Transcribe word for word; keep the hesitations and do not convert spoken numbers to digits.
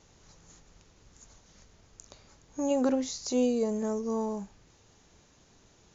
не грусти нло